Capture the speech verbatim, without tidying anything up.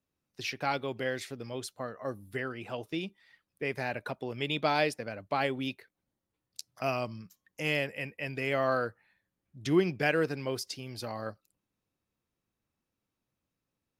the Chicago Bears, for the most part, are very healthy. They've had a couple of mini buys. They've had a bye week. Um, and, and, and they are doing better than most teams are.